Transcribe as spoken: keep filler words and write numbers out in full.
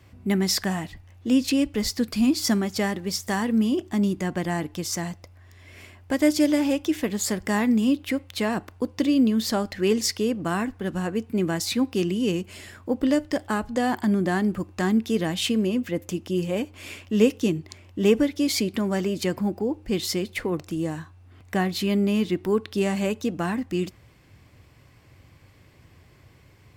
नमस्कार, लीजिए प्रस्तुत हैं समाचार विस्तार में अनीता बरार के साथ। पता चला है कि फेडरल सरकार ने चुपचाप उत्तरी न्यू साउथ वेल्स के बाढ़ प्रभावित निवासियों के लिए उपलब्ध आपदा अनुदान भुगतान की राशि में वृद्धि की है, लेकिन लेबर की सीटों वाली जगहों को फिर से छोड़ दिया। गार्जियन ने रिपोर्ट किया है कि बाढ़ पीड़ित